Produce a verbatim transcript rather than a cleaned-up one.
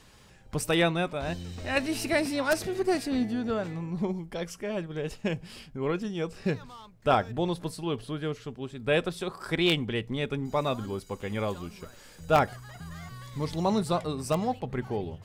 Постоянно это, а? Я нифига не вас, блядь, индивидуально. Ну, как сказать, блядь. Вроде нет. Так, бонус поцелуй, поцелуй девушку, чтобы получить. Да это все хрень, блядь, мне это не понадобилось пока ни разу еще. Так, может ломануть за замок по приколу?